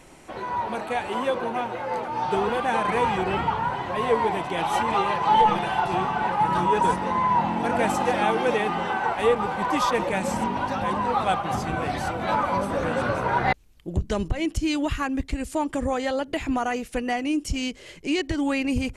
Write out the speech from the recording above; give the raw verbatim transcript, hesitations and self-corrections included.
marka iyaguna dawladaha reer Yurub ayay wada gaarsiinayaan iyo madaxtooyada marka sida aawadeed ayay petition-kaas ay ku qaabilsiinaysaa ugu dambeyntii waxaan mikrofoonka Royal la dhex maray fanaaniintii iyo dadweynihii